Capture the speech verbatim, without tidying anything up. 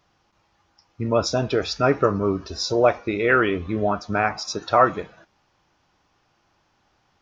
He must enter sniper mode to select the area he wants Max to target.